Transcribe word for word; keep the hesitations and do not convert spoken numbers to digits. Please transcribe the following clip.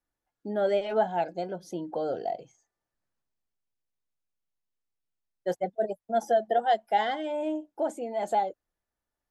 no debe bajar de los cinco dólares. Entonces, por eso nosotros acá es cocinar, o sea,